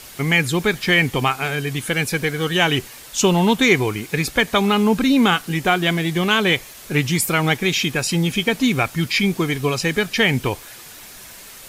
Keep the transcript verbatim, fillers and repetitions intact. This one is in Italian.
mezzo per cento, ma eh, le differenze territoriali sono notevoli. Rispetto a un anno prima, l'Italia meridionale registra una crescita significativa, più cinque virgola sei per cento,